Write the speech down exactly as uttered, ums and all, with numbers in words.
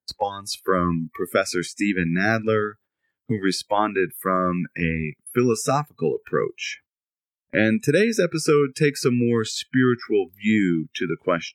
response from Professor Stephen Nadler, who responded from a philosophical approach. And today's episode takes a more spiritual view to the question.